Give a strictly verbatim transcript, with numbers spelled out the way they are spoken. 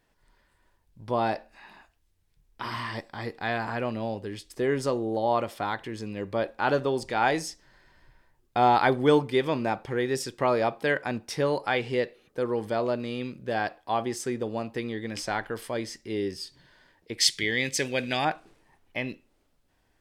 But I, I, I don't know. There's there's a lot of factors in there. But out of those guys, uh, I will give them that Paredes is probably up there until I hit the Rovella name. That obviously the one thing you're going to sacrifice is experience and whatnot. And